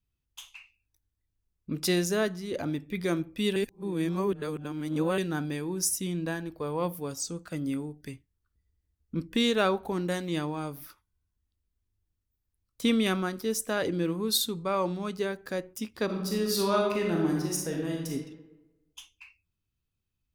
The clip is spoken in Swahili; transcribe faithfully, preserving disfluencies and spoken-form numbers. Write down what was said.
Mchezaji amepiga mpira wema udauda mwenye wale na meusi ndani kwa wavu wa soka nyeupe. Mpira uko ndani ya wavu. Timu ya Manchester imeruhusu bao moja katika mchezo wake na Manchester United.